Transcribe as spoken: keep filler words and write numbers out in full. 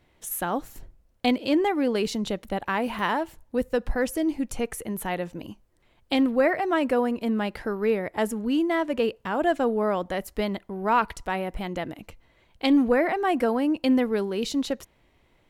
self and in the relationship that I have with the person who ticks inside of me. And where am I going in my career as we navigate out of a world that's been rocked by a pandemic? And where am I going in the relationships